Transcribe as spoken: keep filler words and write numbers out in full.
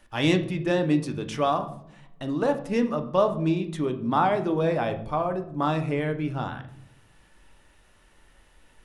I emptied them into the trough and left him above me to admire the way I parted my hair behind.